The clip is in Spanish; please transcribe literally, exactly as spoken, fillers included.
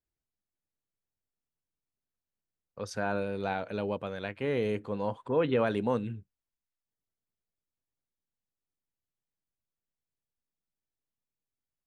O sea, la, la guapanela que conozco lleva limón.